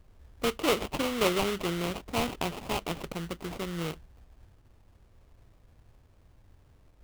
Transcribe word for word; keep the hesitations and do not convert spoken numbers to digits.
The kids clean the young gymnast twice as hard as the competition neared.